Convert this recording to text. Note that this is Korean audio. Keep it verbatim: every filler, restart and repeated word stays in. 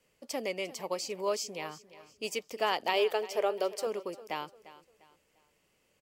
후천에는 저것이 무엇이냐? 이집트가 나일강처럼 넘쳐오르고 있다.